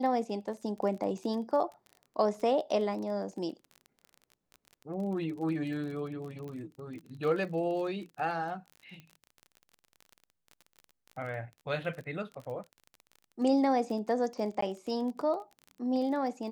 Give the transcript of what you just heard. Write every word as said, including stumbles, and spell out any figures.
novecientos cincuenta y cinco o C, el año dos mil. Uy, uy, uy, uy, uy, uy, uy, uy. Yo le voy a... A ver, ¿puedes repetirlos, por favor? mil novecientos ochenta y cinco, mil novecientos